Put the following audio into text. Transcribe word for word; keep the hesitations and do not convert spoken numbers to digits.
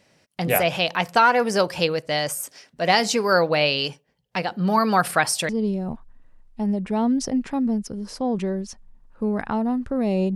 and yeah. say, hey, I thought I was okay with this, but as you were away, I got more and more frustrated. Video, and the drums and trumpets of the soldiers who were out on parade